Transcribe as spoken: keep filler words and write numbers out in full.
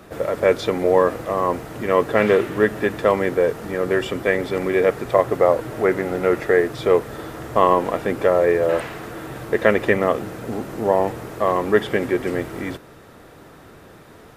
I've had some more. Um, you know, kind of Rick did tell me that, you know, there's some things, and we did have to talk about waiving the no trade. So um, I think I uh, it kind of came out wrong. Um, Rick's been good to me. He's